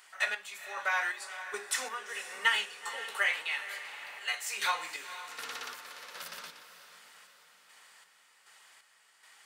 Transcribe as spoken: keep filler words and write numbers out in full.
M M G four batteries with two hundred ninety cold cranking amps. Let's see how we do.